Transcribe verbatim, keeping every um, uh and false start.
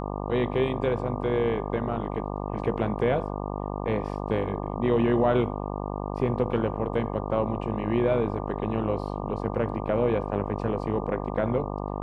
Oye, qué interesante tema el que, el que planteas. Este, digo, yo igual siento que el deporte ha impactado mucho en mi vida. Desde pequeño los, los he practicado y hasta la fecha los sigo practicando.